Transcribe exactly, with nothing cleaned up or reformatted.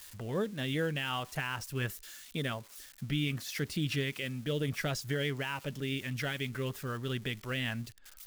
board. Now you're now tasked with, you know, being strategic and building trust very rapidly and driving growth for a really big brand.